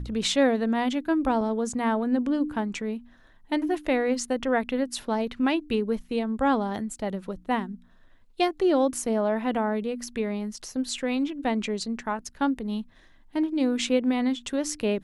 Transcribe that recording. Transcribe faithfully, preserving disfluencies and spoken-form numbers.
To be sure, the magic umbrella was now in the Blue Country, and the fairies that directed its flight might be with the umbrella instead of with them. Yet the old sailor had already experienced some strange adventures in Trot's company, and knew she had managed to escape